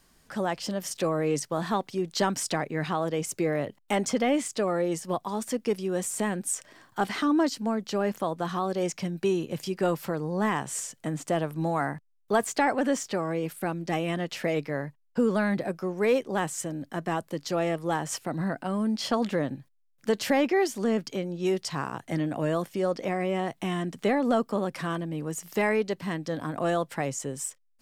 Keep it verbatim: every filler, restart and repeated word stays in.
collection of stories will help you jumpstart your holiday spirit. And today's stories will also give you a sense of how much more joyful the holidays can be if you go for less instead of more. Let's start with a story from Diana Traeger, who learned a great lesson about the joy of less from her own children. The Traegers lived in Utah in an oil field area, and their local economy was very dependent on oil prices.